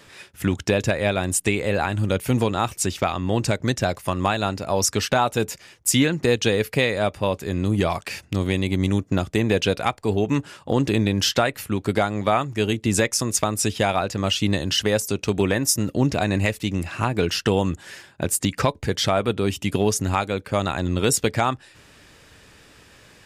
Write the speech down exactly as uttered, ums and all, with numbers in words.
Flug Delta Airlines D L hundertfünfundachtzig war am Montagmittag von Mailand aus gestartet. Ziel der J F K Airport in New York. Nur wenige Minuten nachdem der Jet abgehoben und in den Steigflug gegangen war, geriet die sechsundzwanzig Jahre alte Maschine in schwerste Turbulenzen und einen heftigen Hagelsturm. Als die Cockpitscheibe durch die großen Hagelkörner einen Riss bekam,